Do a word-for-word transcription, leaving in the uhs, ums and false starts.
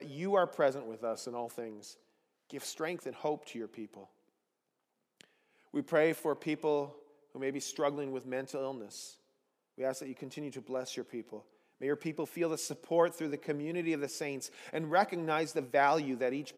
you are present with us in all things. Give strength and hope to your people. We pray for people who may be struggling with mental illness. We ask that you continue to bless your people. May your people feel the support through the community of the saints and recognize the value that each